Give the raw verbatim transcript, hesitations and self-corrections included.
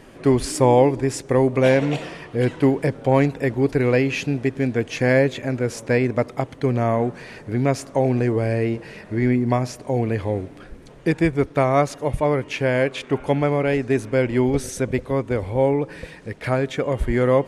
To solve this problem, uh, to appoint a good relation between the church and the state, but up to now we must only wait, we must only hope. It is the task of our church to commemorate these values because the whole culture of Europe